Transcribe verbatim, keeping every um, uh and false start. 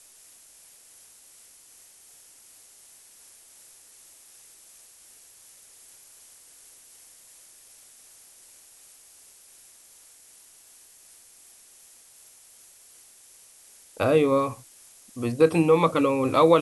ايوه، بالذات ان هم كانوا الاول